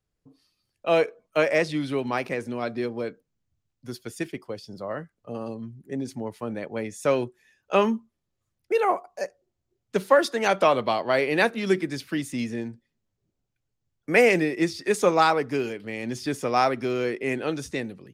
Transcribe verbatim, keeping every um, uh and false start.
Uh, uh, as usual, Mike has no idea what the specific questions are, um, and it's more fun that way. So, um, you know, the first thing I thought about, right, and after you look at this preseason, man, it's it's a lot of good, man. It's just a lot of good, and understandably,